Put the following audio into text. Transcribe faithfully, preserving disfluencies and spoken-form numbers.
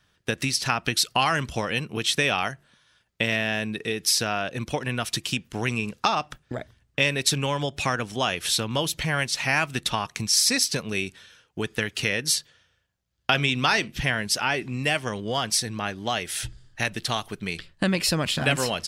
that these topics are important, which they are, and it's uh, important enough to keep bringing up. Right. And it's a normal part of life. So most parents have the talk consistently with their kids. I mean, my parents, I never once in my life had the talk with me. That makes so much sense. Never once.